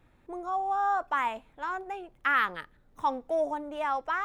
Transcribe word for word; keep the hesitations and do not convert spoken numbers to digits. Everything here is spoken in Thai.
มึงก็เวอร์ไปแล้วในอ่างอ่ะของกูคนเดียวปะ